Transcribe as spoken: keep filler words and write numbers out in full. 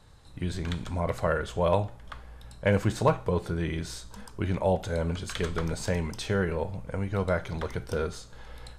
using modifier as well. And if we select both of these, we can Alt M and just give them the same material. And we go back and look at this.